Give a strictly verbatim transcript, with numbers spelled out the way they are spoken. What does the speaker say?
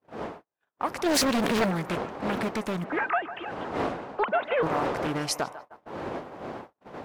Aktiivisuuden ilmointi näkyy täten aktiiveista.